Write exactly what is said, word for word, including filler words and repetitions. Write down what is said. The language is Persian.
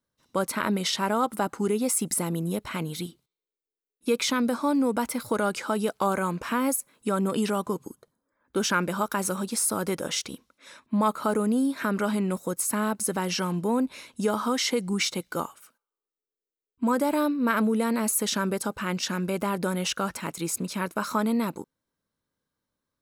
با طعم شراب و پوره سیب زمینی پنیری. یک شنبه ها نوبت خوراک‌های آرامپز یا نوعی راگو بود. دوشنبه ها غذاهای ساده داشتیم. ماکارونی همراه نخود سبز و ژامبون یا هاش گوشت گاو. مادرم معمولاً از سه‌شنبه تا پنجشنبه در دانشگاه تدریس می‌کرد و خانه نبود.